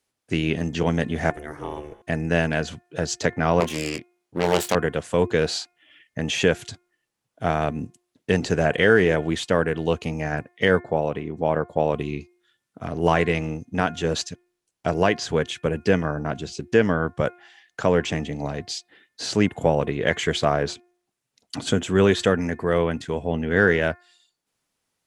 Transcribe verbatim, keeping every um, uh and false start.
the enjoyment you have in your home. And then as as technology really started to focus and shift um, into that area, we started looking at air quality, water quality, uh, lighting, not just a light switch, but a dimmer, not just a dimmer, but color changing lights, sleep quality, exercise. So it's really starting to grow into a whole new area.